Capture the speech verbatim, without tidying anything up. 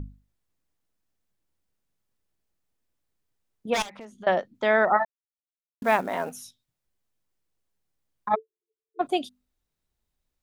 Yeah, because the there are Batmans. I don't think